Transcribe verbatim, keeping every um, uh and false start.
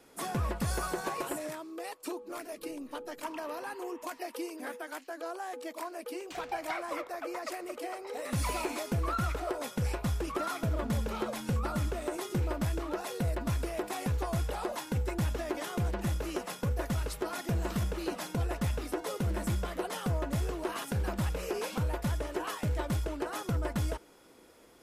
King, pata kanda wala nul pate king, hata kata gala ke kone king, pata gala hita giya sheni king. Hey, pika bema moko, aunde inji ma manual let mage kaya koto. Iting ate gawa tati, pata clutch pagala happy, wala kati sudu muna si pagala o nilu asa na pati, wala kadala eka vikuna mama giya.